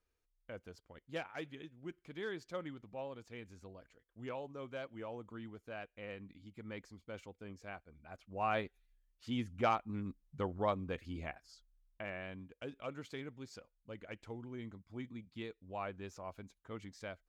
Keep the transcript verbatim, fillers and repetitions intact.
at this point. Yeah, I, with Kadarius Toney with the ball in his hands is electric. We all know that. We all agree with that, and he can make some special things happen. That's why he's gotten the run that he has, and understandably so. Like, I totally and completely get why this offensive coaching staff